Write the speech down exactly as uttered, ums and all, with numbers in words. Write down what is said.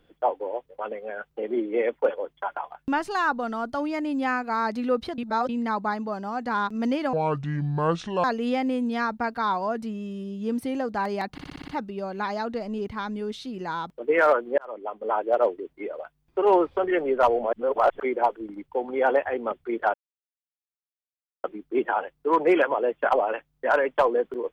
တော့ကိုမြန်မာနိုင်ငံနေပြည်ရဲ့အဖွဲ့ကိုချတာပါမတ်လပေါ့နော်သုံးရက်နေ့ညကဒီလိုဖြစ်ပြီးပေါ့ဒီနောက်ပိုင်းပေါ့နော်ဒါမနေ့တော့ဒီမတ်လလေးရက်နေ့ညဘက်ကရောဒီရေမဆေးလုပ်သားတွေကထပ်ပြီးတော့လာရောက်တဲ့အနေအထားမျိုးရှိလားမနေ့ကတော့ညတော့လာမလာကြတော့ဘူးကြည့်ရပါသူတို့စွန့်ပြစ်နေစားပုံမှာမျိုးပါပေးထားပြီးကုမ္ပဏီကလည်းအဲ့မှာပေးထားပြီးပေးထားတယ်သူတို့နေ့လည်မှလည်းရှားပါတယ်ရှားတဲ့ကြောက်လဲသူတို့